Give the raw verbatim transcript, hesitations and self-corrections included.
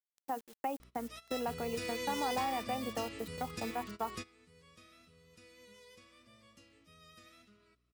seal siis väiksem, küll aga oli seal sama lääne bränditootest rohkem rasva.